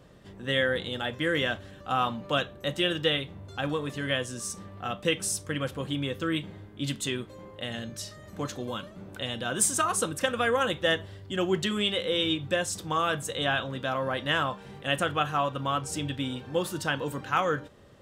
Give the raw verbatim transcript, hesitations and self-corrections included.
there in Iberia. Um, but at the end of the day, I went with your guys' uh, picks, pretty much Bohemia three, Egypt two, and Portugal one. And uh, this is awesome. It's kind of ironic that, you know, we're doing a best mods A I only battle right now, and I talked about how the mods seem to be most of the time overpowered.